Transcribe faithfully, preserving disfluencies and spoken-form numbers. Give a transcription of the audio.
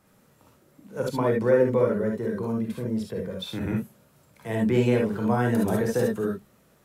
that's my bread and butter right there, going between these pickups. Mm-hmm. And being able to combine them, like I said, for